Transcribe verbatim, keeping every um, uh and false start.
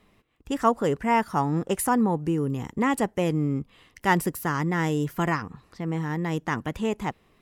ที่เขาเผยแพร่ของ Exxon Mobil เนี่ยน่าจะเป็นการศึกษาในฝรั่งใช่ไหมคะในต่างประเทศแถบ